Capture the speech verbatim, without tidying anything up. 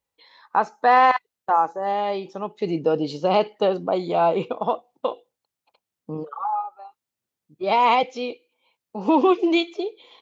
Aspetta, sei sono più di dodici, sette, sbagliai, otto, nove, dieci, undici